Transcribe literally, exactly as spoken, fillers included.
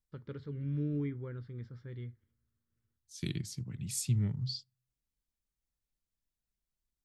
Los actores son muy buenos en esa serie. Sí, sí, buenísimos.